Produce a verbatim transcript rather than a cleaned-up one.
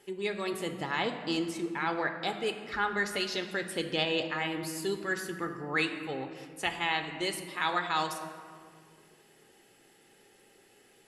We are going to dive into our epic conversation for today. I am super, super grateful to have this powerhouse